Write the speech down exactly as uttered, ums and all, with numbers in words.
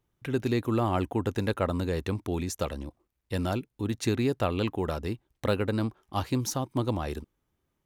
കെട്ടിടത്തിലേക്കുള്ള ആൾക്കൂട്ടത്തിന്റെ കടന്നുകയറ്റം പോലീസ് തടഞ്ഞു, എന്നാൽ ഒരു ചെറിയ തള്ളൽ കൂടാതെ പ്രകടനം അഹിംസാത്മകമായിരുന്നു.